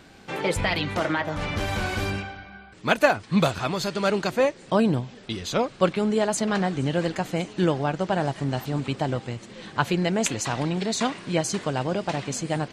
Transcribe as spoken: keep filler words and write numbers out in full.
Estar informado. Marta, ¿bajamos a tomar un café? Hoy no. ¿Y eso? Porque un día a la semana el dinero del café lo guardo para la Fundación Pita López. A fin de mes les hago un ingreso y así colaboro para que sigan